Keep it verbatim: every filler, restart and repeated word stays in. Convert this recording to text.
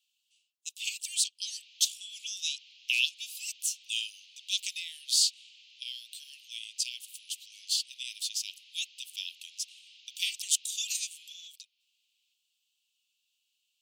The Panthers aren't totally out of it. No, the Buccaneers are currently tied for first place in the N F C South with the Falcons. The Panthers could have moved.